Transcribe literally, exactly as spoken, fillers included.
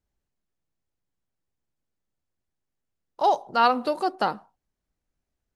어, 나랑 똑같다.